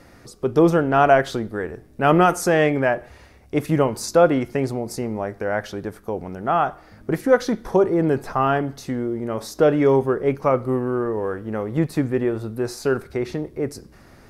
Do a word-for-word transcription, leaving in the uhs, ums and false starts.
But those are not actually graded. Now, I'm not saying that if you don't study, things won't seem like they're actually difficult when they're not. But if you actually put in the time to, you know, study over A Cloud Guru or, you know, YouTube videos of this certification, it's